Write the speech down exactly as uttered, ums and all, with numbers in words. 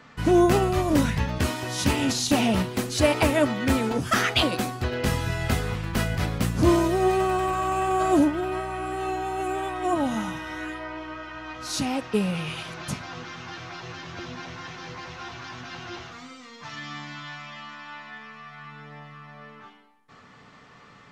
Ooh, share, share, share milk honey. Ooh, check it.